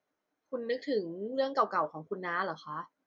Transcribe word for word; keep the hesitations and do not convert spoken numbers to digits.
คุณนึกถึงเรื่องเก่าๆของคุณน้าเหรอคะ